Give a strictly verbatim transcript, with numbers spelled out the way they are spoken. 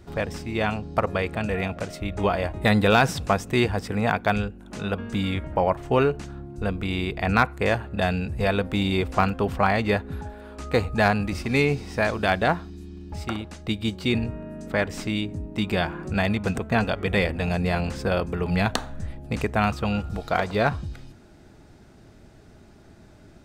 versi yang perbaikan dari yang versi dua ya. Yang jelas pasti hasilnya akan lebih powerful, lebih enak ya, dan ya lebih fun to fly aja. Oke, dan di sini saya udah ada si DigiJin versi tiga. Nah, ini bentuknya agak beda ya dengan yang sebelumnya. Ini kita langsung buka aja.